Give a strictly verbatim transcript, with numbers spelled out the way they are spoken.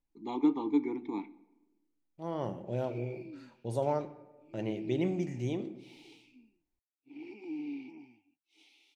Dalga dalga görüntü var. Ha, o ya o, o zaman hani benim bildiğim